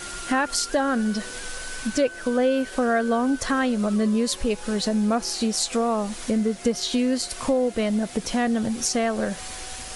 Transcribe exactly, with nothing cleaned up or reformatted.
Half stunned, Dick lay for a long time on the newspapers and musty straw in the disused coal bin of the tenement cellar.